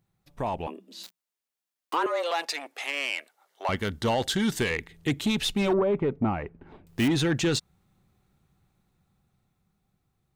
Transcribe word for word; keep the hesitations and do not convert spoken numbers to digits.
problems. Unrelenting pain, like a dull toothache. It keeps me awake at night. These are just